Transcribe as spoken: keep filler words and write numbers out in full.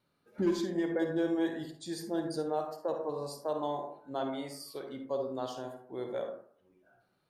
Jeśli nie będziemy ich cisnąć zanadto, pozostaną na miejscu i pod naszym wpływem